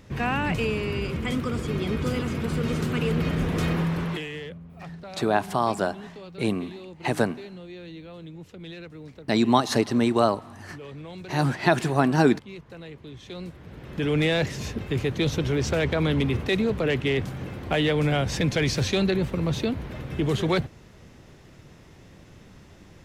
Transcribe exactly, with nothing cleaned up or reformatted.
Acá eh, están en conocimiento de la situación de sus parientes. To our Father in heaven. Now you might say to me, well, how, how do I know? De la unidad de gestión centralizada acá en el ministerio para que haya una centralización de la información y por supuesto